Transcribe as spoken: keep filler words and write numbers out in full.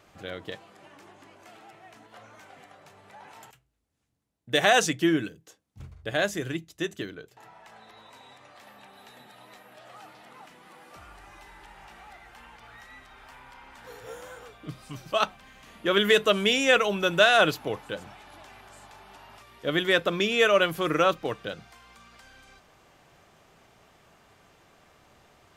Jag tror det är okej. Det här ser kul ut. Det här ser riktigt kul ut. Va? Jag vill veta mer om den där sporten. Jag vill veta mer av den förra sporten.